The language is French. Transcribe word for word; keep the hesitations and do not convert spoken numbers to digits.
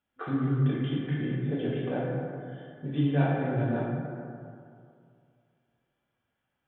Commune de Kilpué, sa capitale, Villa Agnana.